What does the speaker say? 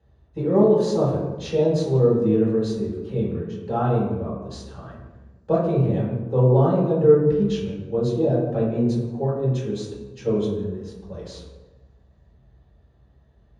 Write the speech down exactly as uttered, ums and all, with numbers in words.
The Earl of Suffolk, Chancellor of the University of Cambridge, dying about this time, Buckingham, though lying under impeachment, was yet, by means of court interest, chosen in his place.